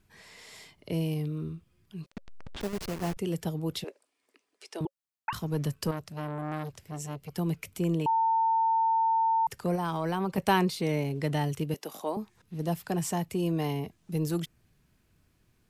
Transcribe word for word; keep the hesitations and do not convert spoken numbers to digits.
אני חושבת שהגעתי לתרבות שפתאום הרבה דתות ואמונות, וזה פתאום הקטין לי את כל העולם הקטן שגדלתי בתוכו, ודווקא נסעתי עם בן זוג